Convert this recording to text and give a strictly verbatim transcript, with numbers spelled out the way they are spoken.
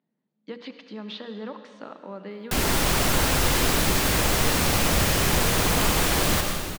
Jag tyckte ju om tjejer också, och det gjorde